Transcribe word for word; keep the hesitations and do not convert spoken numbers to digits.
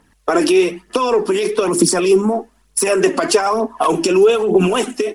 para que todos los proyectos del oficialismo sean despachados, aunque luego, como este,